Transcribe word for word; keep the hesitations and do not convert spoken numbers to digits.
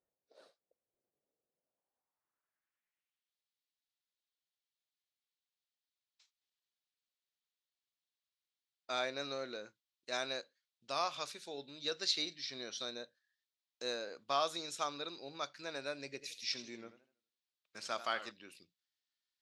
Aynen öyle. Yani, daha hafif olduğunu ya da şeyi düşünüyorsun, hani, eee, bazı insanların onun hakkında neden negatif düşündüğünü mesela fark ediyorsun.